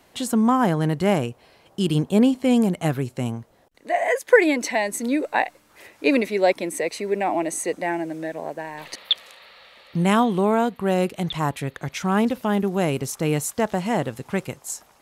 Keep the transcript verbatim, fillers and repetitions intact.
just a mile in a day, eating anything and everything. That's pretty intense, and you, I, even if you like insects, you would not want to sit down in the middle of that. Now Laura, Greg, and Patrick are trying to find a way to stay a step ahead of the crickets.